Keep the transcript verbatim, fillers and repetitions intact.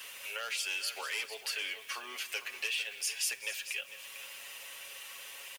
nurses were able to improve the conditions significantly.